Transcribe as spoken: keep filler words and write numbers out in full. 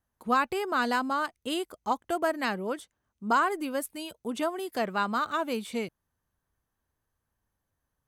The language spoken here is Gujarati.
ગ્વાટેમાલામાં એક ઓક્ટોબરના રોજ બાળ દિવસની ઉજવણી કરવામાં આવે છે.